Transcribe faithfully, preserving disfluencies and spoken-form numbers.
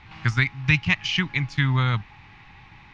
Because they, they can't shoot into uh,